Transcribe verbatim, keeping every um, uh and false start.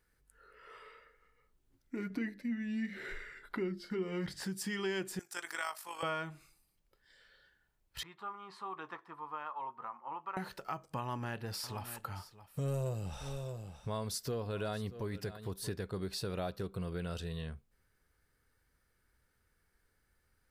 Detektivní kancelář Cecílie Cintergráfové. Přítomní jsou detektivové Olbram Olbracht a Palamé Slavka. Oh, mám z toho hledání pojítek pocit, jako bych se vrátil k novinařině.